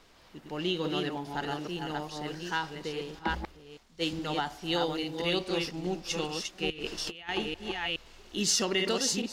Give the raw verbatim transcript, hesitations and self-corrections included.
el polígono de Monfarracinos, el hub de, de innovación, entre otros muchos que, que hay, y sobre todo